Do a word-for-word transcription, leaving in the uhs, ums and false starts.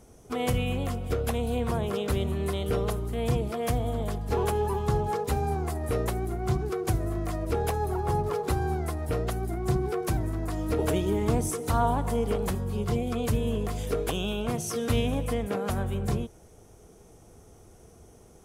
मेरी मेहमाई వెన్నెలో गए है ओएस आदरनी देवी मी अस वेदना विंदी